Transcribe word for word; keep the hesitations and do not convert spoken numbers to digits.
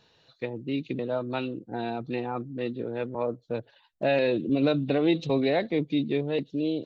कह दी कि मेरा मन अ, अपने आप में जो है बहुत अ, मतलब द्रवित हो गया, क्योंकि जो है इतनी